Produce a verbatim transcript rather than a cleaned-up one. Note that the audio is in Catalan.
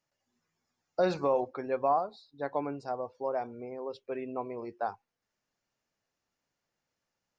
Es veu que llavors ja començava a aflorar en mi l'esperit no militar.